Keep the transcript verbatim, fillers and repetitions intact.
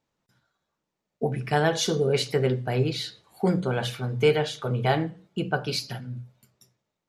Ubicada al sudoeste del país, junto a las fronteras con Irán y Pakistán.